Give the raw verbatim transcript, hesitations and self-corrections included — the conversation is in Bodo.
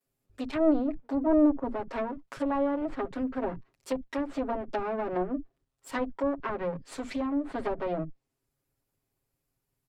बिथांनि गुबुन मख'जाथाव खोलायारि सावथुनफोरा चेक्का चिवन्ता वानम, साइक' आरो सुफियान सुजातायम।